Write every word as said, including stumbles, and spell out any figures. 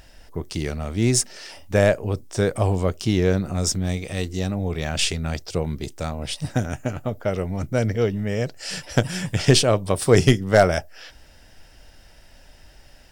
akkor kijön a víz, de ott, ahova kijön, az meg egy ilyen óriási nagy trombita, most akarom mondani, hogy miért, és abba folyik bele.